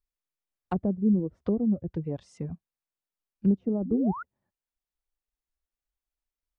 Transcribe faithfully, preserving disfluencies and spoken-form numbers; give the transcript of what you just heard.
Отодвинула в сторону эту версию. Начала думать,